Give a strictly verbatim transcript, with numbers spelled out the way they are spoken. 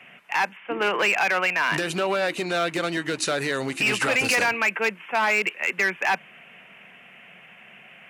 Absolutely, utterly not. There's no way I can uh, get on your good side here, and we can you just drop this You couldn't get out. on my good side. There's